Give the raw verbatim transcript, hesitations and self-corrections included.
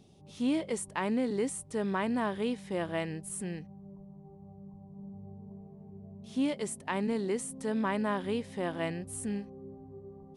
Hier ist eine Liste meiner Referenzen. Hier ist eine Liste meiner Referenzen.